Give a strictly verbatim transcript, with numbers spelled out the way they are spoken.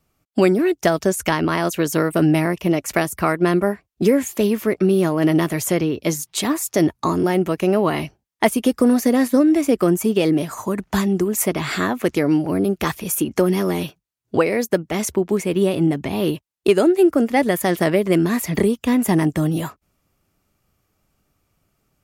When you're a Delta SkyMiles Reserve American Express card member, your favorite meal in another city is just an online booking away. Así que conocerás dónde se consigue el mejor pan dulce to have with your morning cafecito en L A. Where's the best pupusería in the Bay? Y dónde encontrar la salsa verde más rica en San Antonio.